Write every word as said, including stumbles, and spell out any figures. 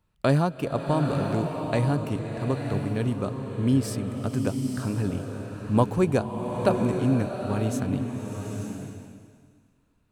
ꯑꯩꯍꯥꯛꯀꯤ ꯑꯄꯥꯝꯕ ꯑꯗꯨ ꯑꯩꯍꯥꯛꯀꯤ ꯊꯕꯛ ꯇꯧꯃꯤꯟꯅꯔꯤꯕ ꯃꯤꯁꯤꯡ ꯑꯗꯨꯗ ꯈꯪꯍꯜꯂꯤ꯫ ꯃꯈꯣꯏꯒ ꯇꯞꯅ ꯏꯪꯅ ꯋꯥꯔꯤ ꯁꯥꯅꯩ꯫